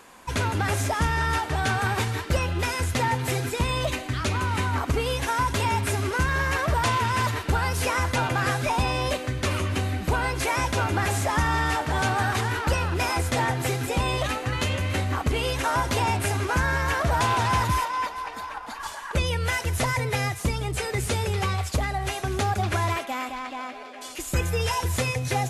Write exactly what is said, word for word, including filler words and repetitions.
sixty-eight just